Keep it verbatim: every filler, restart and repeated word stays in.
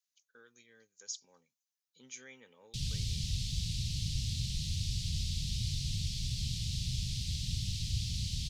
earlier this morning, injuring an old lady.